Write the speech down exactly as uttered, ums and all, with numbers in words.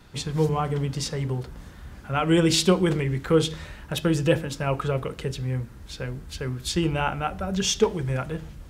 He says, "Mum, am I going to be disabled?" And that really stuck with me, because I suppose the difference now, because I've got kids of my own. So, so seeing that, and that, that just stuck with me, that did.